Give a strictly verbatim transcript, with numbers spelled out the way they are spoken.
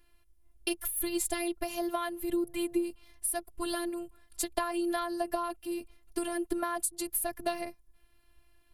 ਇੱਕ ਫ੍ਰੀਸਟਾਈਲ ਪਹਿਲਵਾਨ ਵਿਰੋਧੀ ਦੀ ਸਕਪੁਲਾ ਨੂੰ ਚਟਾਈ ਨਾਲ ਲਗਾ ਕੇ ਤੁਰੰਤ ਮੈਚ ਜਿੱਤ ਸਕਦਾ ਹੈ।